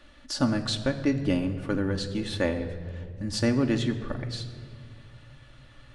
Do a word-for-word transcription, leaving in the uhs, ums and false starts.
some expected gain for the risk you save, and say what is your price.